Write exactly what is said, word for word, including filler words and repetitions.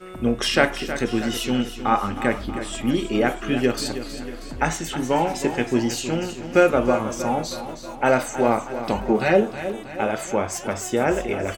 Donc chaque préposition a un cas qui le suit et a plusieurs sens. Assez souvent, ces prépositions peuvent avoir un sens à la fois temporel, à la fois spatial et à la